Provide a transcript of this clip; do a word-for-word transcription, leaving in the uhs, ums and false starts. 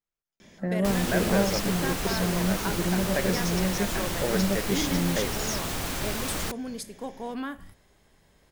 Members of the Academy of Overstepping Space. Εμείς ως Κομμουνιστικό Κόμμα